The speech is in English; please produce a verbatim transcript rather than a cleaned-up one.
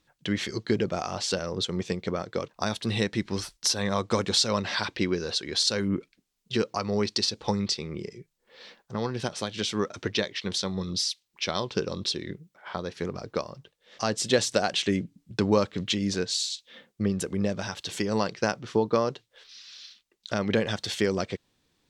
Do we feel good about ourselves when we think about God? I often hear people saying, oh, God, you're so unhappy with us, or you're so, you're, I'm always disappointing you. And I wonder if that's like just a projection of someone's childhood onto how they feel about God. I'd suggest that actually the work of Jesus means that we never have to feel like that before God. Um, we don't have to feel like a